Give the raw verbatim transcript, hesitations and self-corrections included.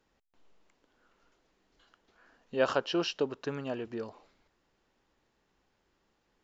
я хочу чтобы ты меня любил